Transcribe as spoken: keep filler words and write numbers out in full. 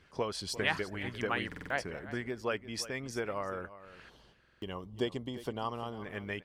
closest thing yeah, that we that we right, to right. because like these things that are, you know, they can be phenomenon and, and they